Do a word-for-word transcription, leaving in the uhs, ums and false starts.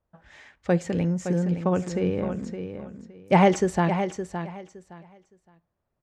for ikke så længe siden i forhold til, øh, jeg har altid sagt, jeg har altid sagt, jeg har altid sagt,